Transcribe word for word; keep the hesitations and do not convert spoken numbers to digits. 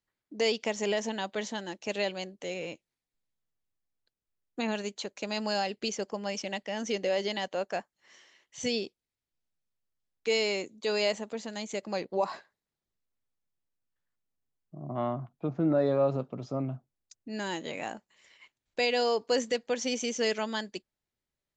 Dedicárselas a una persona que realmente, mejor dicho, que me mueva al piso, como dice una canción de vallenato acá. Sí, que yo vea a esa persona y sea como el guau. Ah, entonces no ha llegado esa persona. No ha llegado. Pero pues de por sí sí soy romántica.